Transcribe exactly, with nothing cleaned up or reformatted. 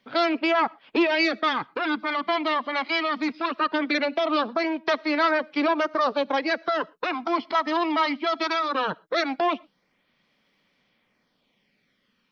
Francia, y ahí está el pelotón de los elegidos dispuesto a complementar los veinte finales kilómetros de trayecto en busca de un maillot de oro, en busca